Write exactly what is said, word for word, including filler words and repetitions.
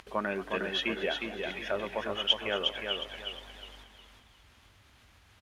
con el telesilla utilizado por los esquiadores.